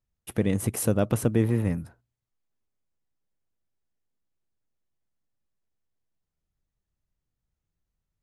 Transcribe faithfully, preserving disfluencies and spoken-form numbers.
Experiência que só dá pra saber vivendo.